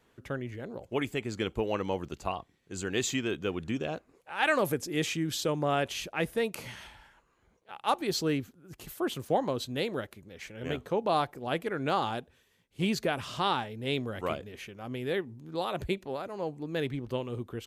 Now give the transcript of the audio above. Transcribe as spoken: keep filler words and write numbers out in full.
Attorney General. What do you think is going to put one of them over the top? Is there an issue that, that would do that? I don't know if it's issue so much. I think, obviously, first and foremost, name recognition. I yeah. mean, Kobach, like it or not, he's got high name recognition. Right. I mean, there a lot of people, I don't know, many people don't know who Chris